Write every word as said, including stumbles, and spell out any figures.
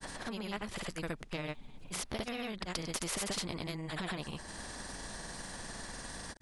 I mean, ethically prepared is better adapted to suction in honey.